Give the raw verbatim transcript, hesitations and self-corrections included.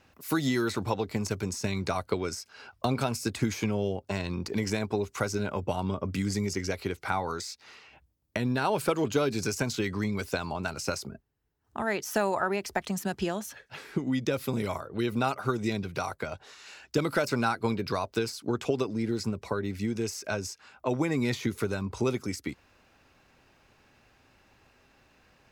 For years, Republicans have been saying DACA was unconstitutional and an example of President Obama abusing his executive powers. And now a federal judge is essentially agreeing with them on that assessment. All right, so are we expecting some appeals? We definitely are. We have not heard the end of DACA. Democrats are not going to drop this. We're told that leaders in the party view this as a winning issue for them, politically speaking.